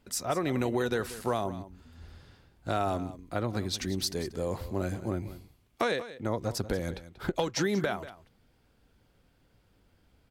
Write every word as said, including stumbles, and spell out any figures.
It's, I don't even know where they're from. Um, I don't think it's Dream State though. When I when I, oh yeah, no, that's a band. Oh, Dreambound.